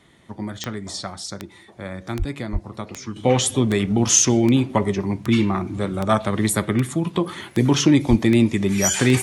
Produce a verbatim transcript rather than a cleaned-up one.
commerciale di Sassari, eh, tant'è che hanno portato sul posto dei borsoni qualche giorno prima della data prevista per il furto, dei borsoni contenenti degli attrezzi